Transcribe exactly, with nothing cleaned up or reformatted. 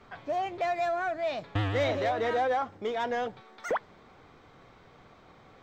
กินเร็วๆเอาสินี่เดี๋ยวเดี๋ยวเดี๋ยวมีอีกอันหนึ่ง